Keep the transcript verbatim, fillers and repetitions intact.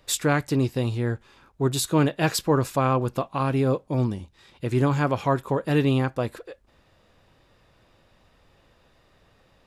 extract anything here. We're just going to export a file with the audio only. If you don't have a hardcore editing app like